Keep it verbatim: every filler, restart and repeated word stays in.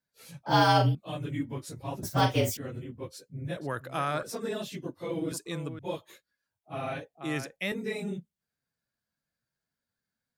Um, on the New Books and Politics podcast here on the New Books Network. Uh, something else you propose in the book uh, is ending